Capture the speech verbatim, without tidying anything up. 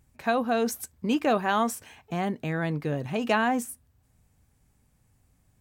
co-hosts Nico House and Aaron Good. Hey, guys.